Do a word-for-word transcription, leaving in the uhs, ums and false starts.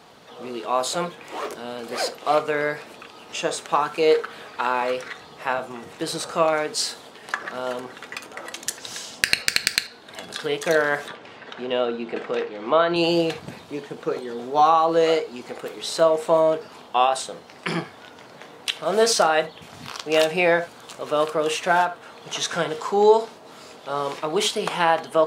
really awesome. Uh, this other chest pocket, I have business cards, um, I have a clicker. You know, you can put your money, you can put your wallet, you can put your cell phone. Awesome. On this side, we have here a Velcro strap, which is kind of cool. Um, I wish they had the Velcro